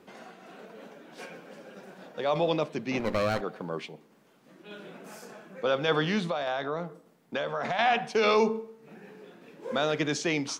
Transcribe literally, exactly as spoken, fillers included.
Like, I'm old enough to be in the Viagra commercial. But I've never used Viagra. Never had to. Man, I get the same